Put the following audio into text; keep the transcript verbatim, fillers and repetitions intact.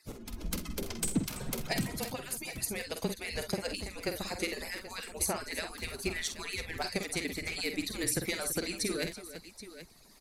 البروتوكول الرسمي باسم القطب القضائي لمكافحة الإرهاب والمساعدة الأول لوكيل الجمهورية بالمحكمة الابتدائية بتونس سفيان السليطي